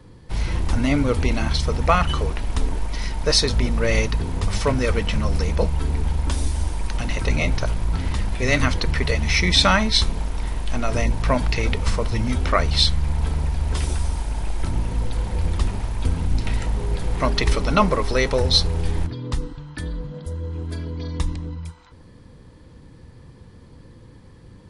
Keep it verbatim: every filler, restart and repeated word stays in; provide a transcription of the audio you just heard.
and then we're being asked for the barcode. This has been read from the original label and hitting enter. We then have to put in a shoe size and are then prompted for the new price. Prompted for the number of labels,